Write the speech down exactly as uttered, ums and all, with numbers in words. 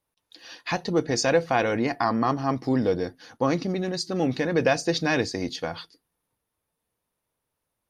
حتی به پسر فراری عمم هم پول داده با اینکه میدونسته ممکنه به دستش نرسه هیچ وقت.